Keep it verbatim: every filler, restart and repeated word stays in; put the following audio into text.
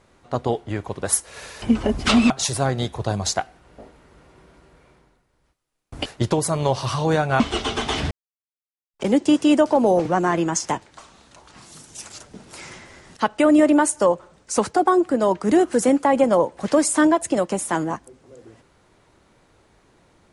だということです。取材に答えました。伊藤さんの母親が エヌティーティー ドコモを上回りました。発表によりますと、ソフトバンクのグループ全体での今年さんがつ期の決算は